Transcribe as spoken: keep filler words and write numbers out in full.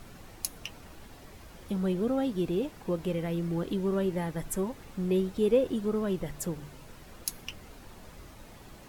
ĩmwe igũrũ wa igĩrĩ kuongerera ĩmwe igũrũ wa ithathatũ nĩ igĩrĩ igũrũ wa ithatũ.